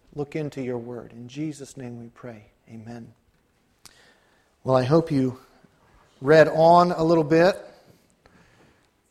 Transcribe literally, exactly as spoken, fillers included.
look into your word. In Jesus' name we pray. Amen. Well, I hope you read on a little bit.